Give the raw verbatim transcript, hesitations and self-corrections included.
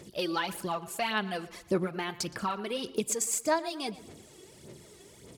a lifelong fan of the romantic comedy, it's a stunning and